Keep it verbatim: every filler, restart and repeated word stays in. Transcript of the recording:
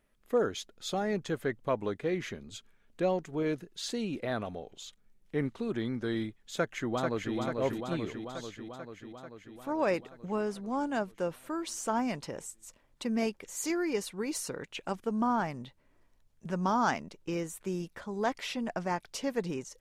First, scientific publications dealt with sea animals, including the sexuality, sexuality of eels. Freud was one of the first scientists to make serious research of the mind. The mind is the collection of activities